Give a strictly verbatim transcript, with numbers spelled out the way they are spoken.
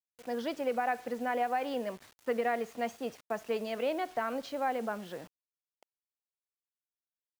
Местных жителей барак признали аварийным, собирались сносить. В последнее время там ночевали бомжи.